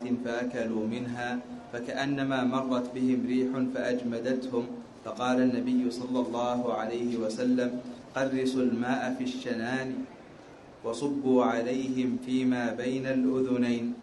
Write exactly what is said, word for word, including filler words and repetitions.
فأكلوا منها فكأنما مرت بهم ريح فأجمدتهم، فقال النبي صلى الله عليه وسلم: قرصوا الماء في الشنان وصبوا عليهم فيما بين الأذنين.